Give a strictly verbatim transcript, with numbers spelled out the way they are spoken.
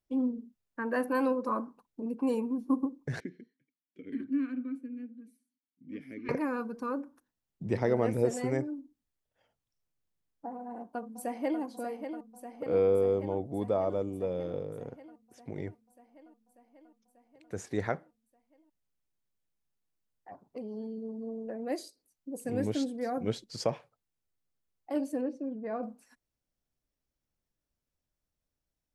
إمم. عندها أسنان وبتعض الاتنين. طيب. عندها أربع سنات بس. دي حاجة حاجة بتعض دي حاجة ما وعندها عندهاش سنان. سنان. آه طب سهلها شوية. طب آه موجودة على ال اسمه ايه، تسريحة. المشط، بس المشط مش مشت بيعض. مشت صح. أيوة بس المشط مش بيعض.